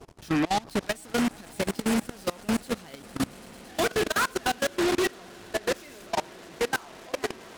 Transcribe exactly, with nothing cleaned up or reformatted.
Engagement zur besseren Patientinnenversorgung zu halten. Und die Nase, dann setzen wir hier noch. Dann ist es auch. Genau.